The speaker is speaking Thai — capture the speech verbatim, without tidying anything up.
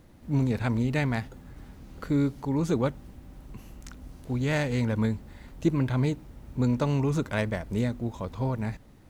มึงอย่าทำงี้ได้ไหมคือกูรู้สึกว่ากูแย่เองแหละมึงที่มันทำให้มึงต้องรู้สึกอะไรแบบนี้กูขอโทษนะ